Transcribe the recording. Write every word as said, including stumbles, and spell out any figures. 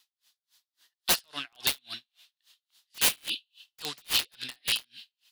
أثر عظيم في توجيه أبنائهم